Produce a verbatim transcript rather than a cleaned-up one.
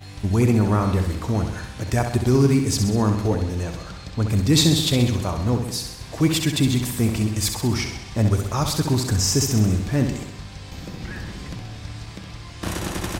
waiting around every corner. Adaptability is more important than ever. When conditions change without notice, quick strategic thinking is crucial. And with obstacles consistently impending,